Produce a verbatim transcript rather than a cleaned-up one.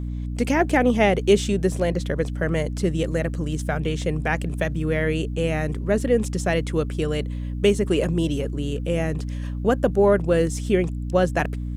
DeKalb County had issued this land disturbance permit to the Atlanta Police Foundation back in February, and residents decided to appeal it basically immediately. And what the board was hearing was that